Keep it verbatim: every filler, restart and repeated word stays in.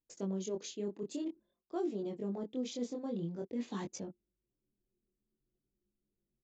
Să mă joc și eu puțin, că vine vreo mătușă să mă lingă pe față.